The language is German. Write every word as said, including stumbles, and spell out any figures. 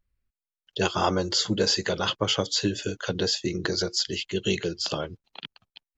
Der Rahmen zulässiger Nachbarschaftshilfe kann deswegen gesetzlich geregelt sein.